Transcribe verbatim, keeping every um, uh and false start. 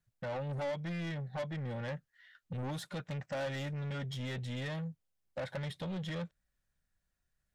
é um hobby, hobby meu, né? Música tem que estar ali no meu dia a dia, praticamente todo dia